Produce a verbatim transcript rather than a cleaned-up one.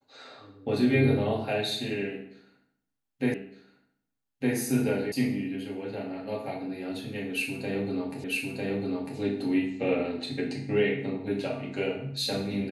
我这边可能还是类似的这个境遇，就是我想拿到卡，可能也要去念个书，但有可能不会书，但有可能不会读一个这个 degree，可能会找一个相应